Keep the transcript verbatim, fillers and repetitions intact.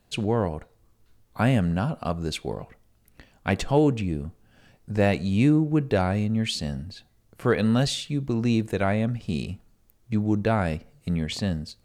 world. I am not of this world. I told you that you would die in your sins. For unless you believe that I am he, you will die in your sins.